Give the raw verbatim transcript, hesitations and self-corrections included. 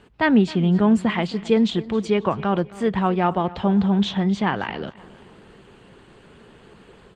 但米其林公司还是坚持不接广告的自掏腰包，通通撑下来了。